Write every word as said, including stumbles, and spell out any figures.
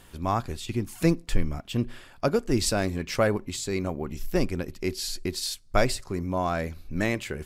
markets, you can think too much. And I got these sayings, you know, trade what you see, not what you think. And it, it's it's basically my mantra.